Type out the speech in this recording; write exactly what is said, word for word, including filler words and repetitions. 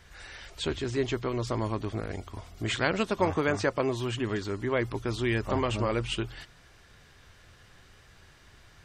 Trzecie zdjęcie, pełno samochodów na rynku. Myślałem, że to konkurencja Aha. panu złośliwość zrobiła i pokazuje, Tomasz Aha. ma lepszy